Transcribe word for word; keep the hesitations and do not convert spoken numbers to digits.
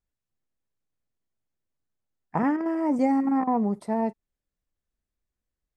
Ah, ya, muchacho.